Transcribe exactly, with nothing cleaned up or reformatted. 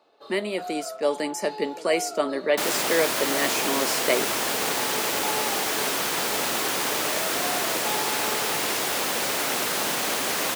Many of these buildings have been placed on the Register of the National Estate.